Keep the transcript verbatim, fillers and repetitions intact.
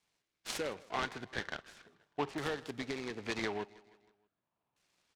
So, on to the pickups. What you heard at the beginning of the video were